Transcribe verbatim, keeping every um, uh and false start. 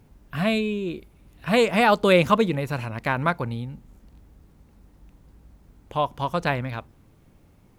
ให้ให้ให้เอาตัวเองเข้าไปอยู่ในสถานการณ์มากกว่านี้พอพอเข้าใจไหมครับ